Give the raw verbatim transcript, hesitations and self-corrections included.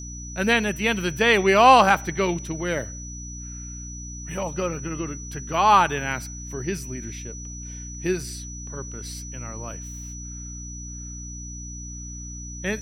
And then at the end of the day, we all have to go to where? We all go to go to, go to, to God and ask for His leadership, His purpose in our life.